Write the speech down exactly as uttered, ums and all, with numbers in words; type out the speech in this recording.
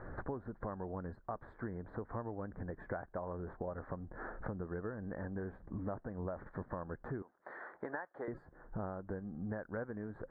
Suppose that farmer one is upstream, so farmer one can extract all of this water from, from the river, and, and there's nothing left for farmer two. In that case, uh, the net revenues